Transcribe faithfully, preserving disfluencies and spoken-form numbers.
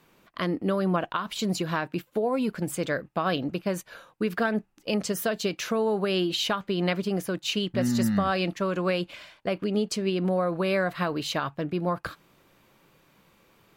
and knowing what options you have before you consider buying, because we've gone into such a throwaway shopping. Everything is so cheap. Let's mm. just buy and throw it away. Like, we need to be more aware of how we shop and be more